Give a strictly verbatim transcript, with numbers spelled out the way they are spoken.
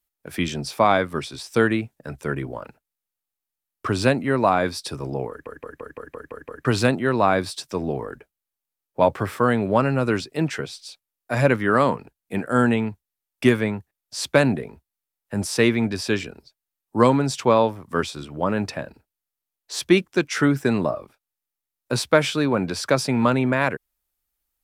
Ephesians five, verses thirty and thirty-one. Present your lives to the Lord. Present your lives to the Lord, while preferring one another's interests ahead of your own in earning, giving, spending, and saving decisions. Romans twelve, verses one and ten. Speak the truth in love, especially when discussing money matters.